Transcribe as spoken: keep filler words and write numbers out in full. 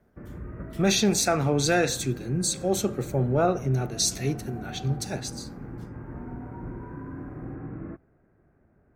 Mission San Jose students also perform well in other state and national tests.